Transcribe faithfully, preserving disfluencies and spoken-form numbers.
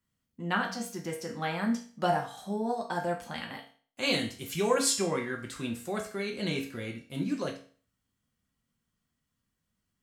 Not just a distant land, but a whole other planet. And if you're a storyer between fourth grade and eighth grade and you'd like